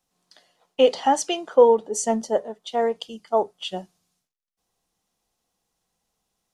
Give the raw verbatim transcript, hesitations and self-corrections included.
It has been called the center of Cherokee culture.